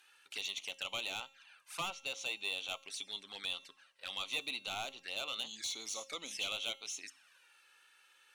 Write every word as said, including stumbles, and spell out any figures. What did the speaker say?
que a gente quer trabalhar, faz dessa ideia já para o segundo momento, é uma viabilidade dela, né? Isso, exatamente. Se ela já... Se,